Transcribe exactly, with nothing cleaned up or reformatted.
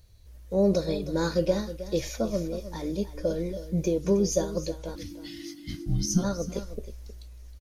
André Marga est formé à l'École des beaux-arts de Paris, Arts déco.